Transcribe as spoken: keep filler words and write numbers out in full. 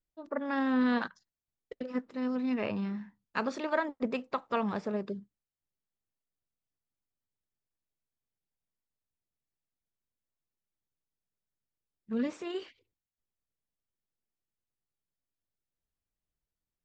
Aku pernah lihat trailernya kayaknya. Atau seliweran di TikTok kalau nggak salah itu. Boleh sih.